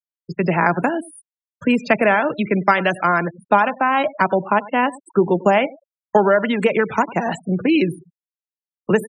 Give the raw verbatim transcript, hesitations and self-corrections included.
It's good to have with us. Please check it out. You can find us on Spotify, Apple Podcasts, Google Play, or wherever you get your podcasts. And please listen